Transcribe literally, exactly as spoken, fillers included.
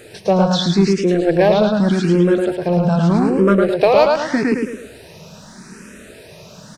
sto trzydzieści na zegarze, pierwszego marca w kalendarzu. Mamy wtorek.